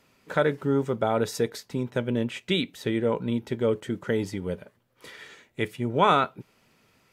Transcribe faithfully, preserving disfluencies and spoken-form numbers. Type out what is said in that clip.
cut a groove about a sixteenth of an inch deep, so you don't need to go too crazy with it. If you want,